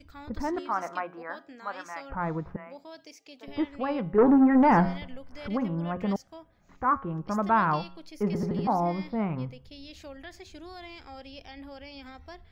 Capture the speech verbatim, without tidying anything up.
Depend upon it, my dear, Mother Magpie would say. This way of building your nest, swinging like an stocking from a bough, is a small thing.